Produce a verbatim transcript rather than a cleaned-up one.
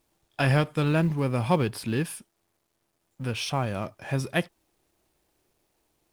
I heard the land where the hobbits live, the Shire, has act